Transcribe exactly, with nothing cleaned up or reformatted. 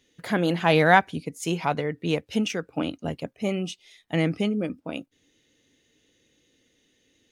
coming higher up, you could see how there'd be a pincher point, like a pinch, an impingement point.